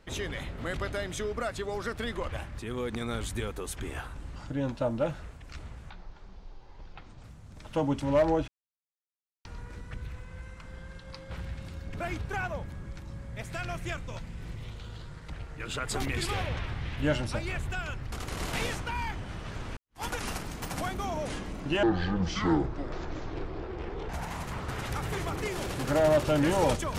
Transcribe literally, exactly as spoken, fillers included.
Мы пытаемся убрать его уже три года. Сегодня нас ждет успех. Хрен там, да? Кто будет выломать? Держаться вместе. Держимся. Держимся. Гранатомет.